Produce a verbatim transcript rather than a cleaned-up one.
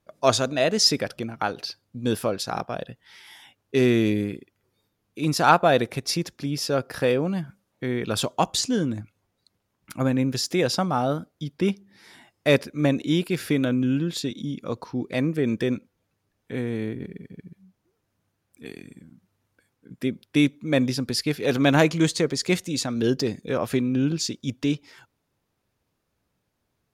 og sådan er det sikkert generelt med folks arbejde. Øh, ens arbejde kan tit blive så krævende, øh, eller så opslidende, og man investerer så meget i det, at man ikke finder nydelse i at kunne anvende den, øh, øh, det, det man ligesom beskæftiger, altså man har ikke lyst til at beskæftige sig med det, og finde nydelse i det,